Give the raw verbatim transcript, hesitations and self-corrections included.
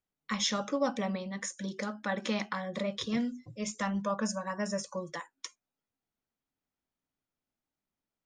Això probablement explica per què el Rèquiem és tan poques vegades escoltat.